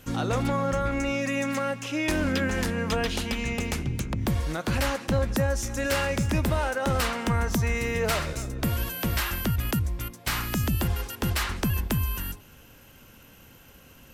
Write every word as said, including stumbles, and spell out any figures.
Alamoroni makhirvashi nakhara to just like baramasi